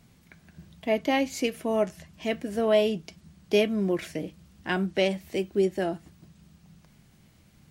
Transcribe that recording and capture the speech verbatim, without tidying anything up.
Rhedais i ffwrdd heb ddweud dim wrthi am beth ddigwyddodd.